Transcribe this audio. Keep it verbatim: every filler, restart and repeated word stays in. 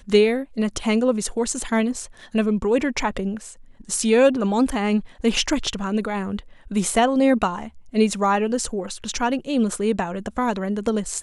There, in a tangle of his horse's harness and of embroidered trappings, the Sieur de la Montaigne lay stretched upon the ground, with his saddle near by, and his riderless horse was trotting aimlessly about at the farther end of the lists.